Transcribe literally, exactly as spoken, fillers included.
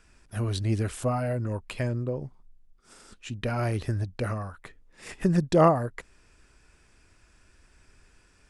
There was neither fire nor candle. She died in the dark. In the dark.